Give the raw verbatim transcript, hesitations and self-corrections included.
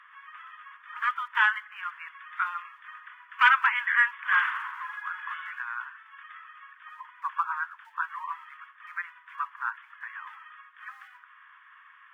The totality of it, um, para ma-enhance lang kung ano ko sila, kung paano, kung ano ang iba, iba, ibang klaseng sayaw. Yung